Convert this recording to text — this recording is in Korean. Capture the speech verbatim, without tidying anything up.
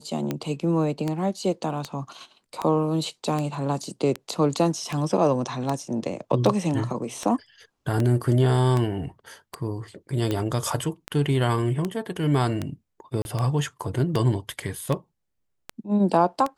아니면 대규모 웨딩을 할지에 따라서 결혼식장이 달라질 때 절잔치 장소가 너무 달라지는데 음, 어떻게 네. 생각하고 있어? 나는 그냥, 그, 그냥 양가 가족들이랑 형제들만 모여서 하고 싶거든? 너는 어떻게 했어? 음, 나 딱